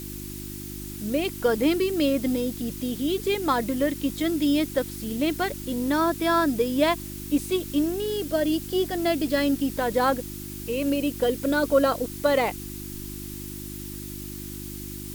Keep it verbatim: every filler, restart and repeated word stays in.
में कदें बी मेद नेईं कीती ही जे माड्यूलर किचन दियें तफसीलें पर इन्ना ध्यान देइयै इस्सी इन्नी बरीकी कन्नै डिजाइन कीता जाग। एह् मेरी कल्पना कोला उप्पर ऐ!